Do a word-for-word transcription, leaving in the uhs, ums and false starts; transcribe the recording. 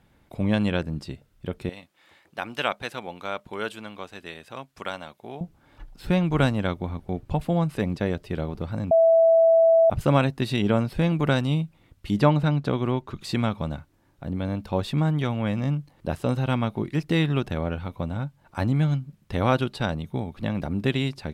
공연이라든지 이렇게 남들 앞에서 뭔가 보여주는 것에 대해서 불안하고 수행 불안이라고 하고 퍼포먼스 앵자이어티라고도 하는데, 앞서 말했듯이 이런 수행 불안이 비정상적으로 극심하거나 아니면 더 심한 경우에는 낯선 사람하고 일 대일로 대화를 하거나 아니면 대화조차 아니고 그냥 남들이 자기